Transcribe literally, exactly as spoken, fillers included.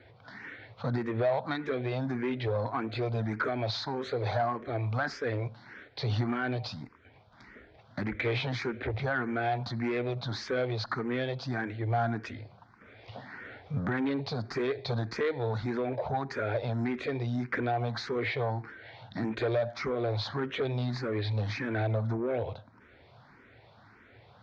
for the development of the individual until they become a source of help and blessing to humanity. Education should prepare a man to be able to serve his community and humanity, bringing to, ta- to the table his own quota in meeting the economic, social, intellectual, and spiritual needs of his nation and of the world.